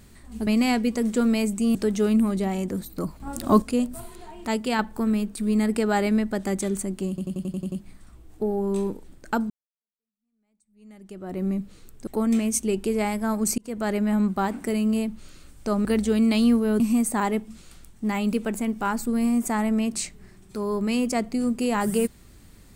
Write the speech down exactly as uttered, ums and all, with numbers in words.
मैंने अभी तक जो मैच दिए तो ज्वाइन हो जाए दोस्तों, ओके, ताकि आपको मैच विनर के बारे में पता चल सके। और अब मैच विनर के बारे में, तो कौन मैच लेके जाएगा उसी के बारे में हम बात करेंगे। तो हम अगर ज्वाइन नहीं हुए हैं, सारे नाइन्टी परसेंट पास हुए हैं सारे मैच, तो मैं चाहती हूँ कि आगे